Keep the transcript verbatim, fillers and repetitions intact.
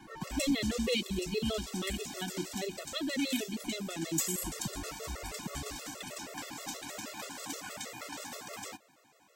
Kenya Nobel Yegilot Mali Francis Marika Pagarielo December nineteen.